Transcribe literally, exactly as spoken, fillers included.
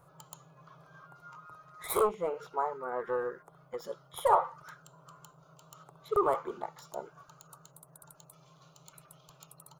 She thinks my murder is a joke. She might be next then.